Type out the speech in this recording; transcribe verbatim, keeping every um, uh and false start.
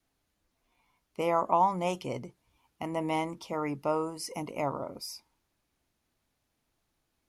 They are all naked, and the men carry bows and arrows.